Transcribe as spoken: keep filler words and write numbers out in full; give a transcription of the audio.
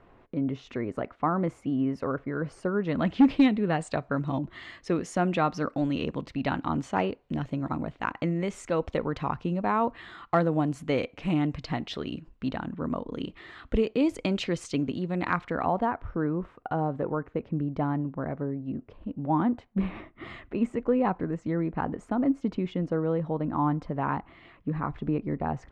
industries like pharmacies, or if you're a surgeon, like you can't do that stuff from home. So some jobs are only able to be done on site. Nothing wrong with that. In this scope that we're talking about are the ones that can potentially be done remotely. But it is interesting that even after all that proof of that work that can be done wherever you want, basically after this year we've had, that some institutions are really holding on to that. You have to be at your desk